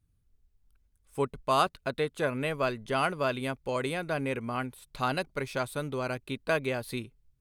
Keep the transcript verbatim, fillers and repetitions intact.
Footpath ਅਤੇ ਝਰਨੇ ਵੱਲ ਜਾਣ ਵਾਲੀਆਂ ਪੌੜੀਆਂ ਦਾ ਨਿਰਮਾਣ ਸਥਾਨਕ ਪ੍ਰਸ਼ਾਸਨ ਦੁਆਰਾ ਕੀਤਾ ਗਿਆ ਸੀ।